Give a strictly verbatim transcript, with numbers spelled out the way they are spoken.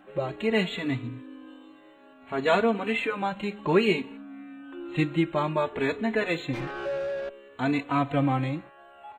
બાકી રહેશે નહીં. હજારો મનુષ્યોમાંથી કોઈ એક સિદ્ધિ પામવા પ્રયત્ન કરે છે અને આ પ્રમાણે